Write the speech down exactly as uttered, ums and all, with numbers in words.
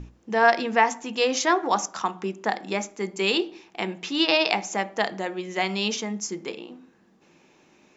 The investigation was completed yesterday and P A accepted the resignation today.